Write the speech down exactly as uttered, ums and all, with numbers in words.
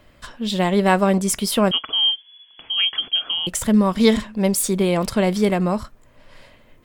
J'arrive à avoir une discussion avec... extrêmement rire, même s'il est entre la vie et la mort.